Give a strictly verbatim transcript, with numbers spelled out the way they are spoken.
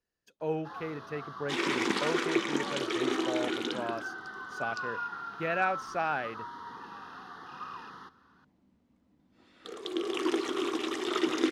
It's okay to take a break. It's okay for you to play baseball, lacrosse, soccer. Get outside.